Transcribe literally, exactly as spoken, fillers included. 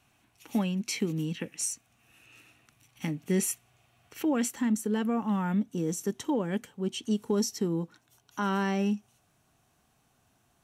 zero point two meters. And this force times the lever arm is the torque, which equals to I